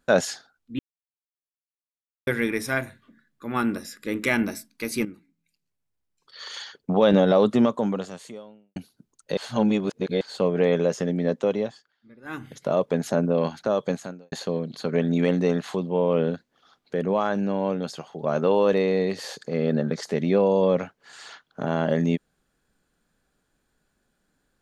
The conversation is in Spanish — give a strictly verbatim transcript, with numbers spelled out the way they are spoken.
¿Estás? Bien de regresar. ¿Cómo andas? ¿Qué- ¿En qué andas? ¿Qué haciendo? Bueno, la última conversación es Omnibus de que sobre las eliminatorias. ¿Verdad? Estaba pensando, estaba pensando eso, sobre el nivel del fútbol peruano, nuestros jugadores eh, en el exterior, ah, el nivel